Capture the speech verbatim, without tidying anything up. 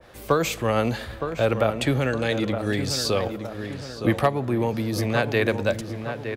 First run First at about two hundred ninety degrees, so we probably won't be using that data, but that